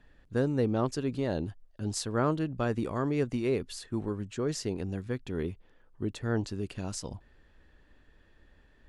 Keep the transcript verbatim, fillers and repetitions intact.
Then they mounted again, and surrounded by the army of the apes who were rejoicing in their victory, returned to the castle.